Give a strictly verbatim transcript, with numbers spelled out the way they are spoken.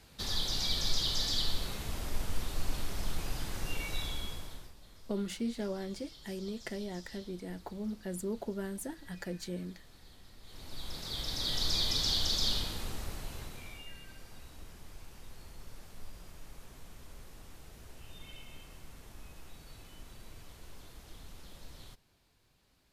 Omushaija wangye aine eka yakabiri ahakuba omukazi w'okubanza akagyenda.